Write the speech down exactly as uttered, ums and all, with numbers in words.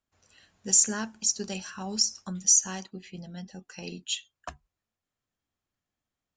The slab is today housed on the site within a metal cage.